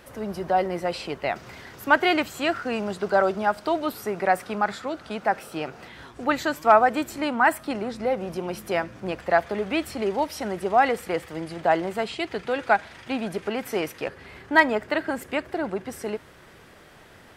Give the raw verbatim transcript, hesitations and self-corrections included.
индивидуальной защиты. Смотрели всех и междугородние автобусы, и городские маршрутки, и такси. У большинства водителей маски лишь для видимости. Некоторые автолюбители и вовсе надевали средства индивидуальной защиты только при виде полицейских. На некоторых инспекторы выписали